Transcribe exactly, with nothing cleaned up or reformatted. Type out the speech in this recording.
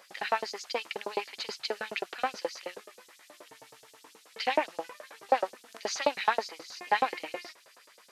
The house is taken away for just two hundred pounds or so. Terrible. Well, the same houses nowadays.